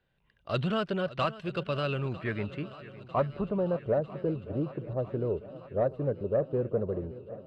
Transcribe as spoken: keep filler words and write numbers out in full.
అధునాతన తాత్విక పదాలను ఉపయోగించి అద్భుతమైన క్లాసికల్ గ్రీక్ భాషలో రాసినట్లుగా పేర్కొనబడింది.